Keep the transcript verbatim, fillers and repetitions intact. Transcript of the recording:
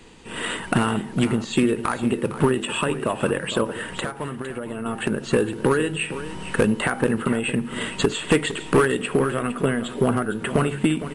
Um, you can see that I can get the bridge height off of there. So tap on the bridge, I get an option that says bridge. Go ahead and tap that information. It says fixed bridge, horizontal clearance one hundred twenty feet.